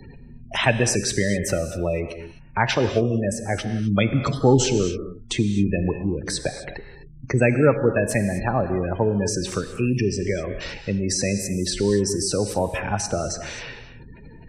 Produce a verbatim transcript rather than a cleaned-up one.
had this experience of like, actually holiness actually might be closer to you than what you expect. Because I grew up with that same mentality that holiness is for ages ago, and these saints and these stories is so far past us.